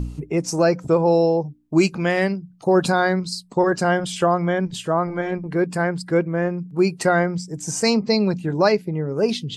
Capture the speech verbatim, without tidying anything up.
It's like the whole weak men, poor times, poor times, strong men, strong men, good times, good men, weak times. It's the same thing with your life and your relationship.